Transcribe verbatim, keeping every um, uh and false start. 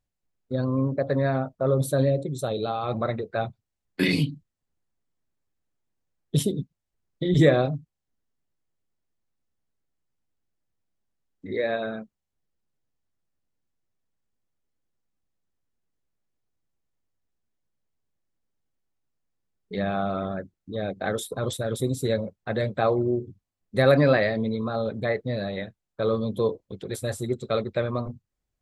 yang katanya kalau misalnya itu bisa hilang barang kita. Iya, iya, ya, ya harus harus harus ini sih yang ada yang tahu jalannya lah ya, minimal guide-nya lah ya. Kalau untuk untuk destinasi gitu, kalau kita memang